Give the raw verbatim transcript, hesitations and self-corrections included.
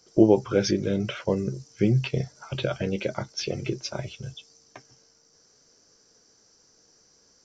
Oberpräsident von Vincke hatte einige Aktien gezeichnet.